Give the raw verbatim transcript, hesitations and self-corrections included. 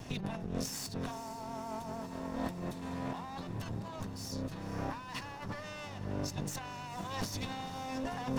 He placed all the books I have read since I was young.